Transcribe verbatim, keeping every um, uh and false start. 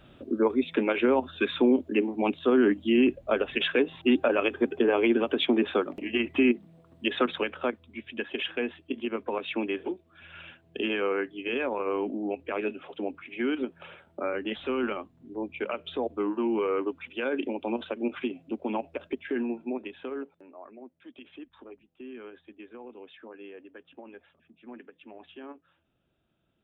Le risque majeur, ce sont les mouvements de sol liés à la sécheresse et à la, ré- et la réhydratation des sols. L'été, les sols se rétractent du fait de la sécheresse et de l'évaporation des eaux. Et euh, l'hiver, euh, ou en période fortement pluvieuse, euh, les sols donc, absorbent l'eau, euh, l'eau pluviale et ont tendance à gonfler. Donc on est en perpétuel mouvement des sols. Normalement, tout est fait pour éviter euh, ces désordres sur les, les bâtiments neufs. Effectivement, les bâtiments anciens